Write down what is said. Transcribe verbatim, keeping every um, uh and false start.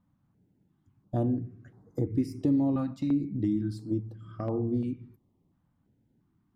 And epistemology deals with how we